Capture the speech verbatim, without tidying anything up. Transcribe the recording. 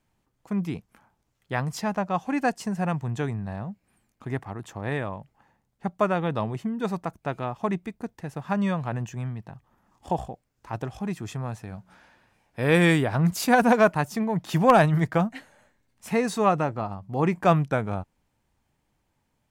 쿤디, 양치하다가 허리 다친 사람 본 적 있나요? 그게 바로 저예요. 혓바닥을 너무 힘줘서 닦다가 허리 삐끗해서 한의원 가는 중입니다. 허허, 다들 허리 조심하세요. 에이, 양치하다가 다친 건 기본 아닙니까? 세수하다가, 머리 감다가.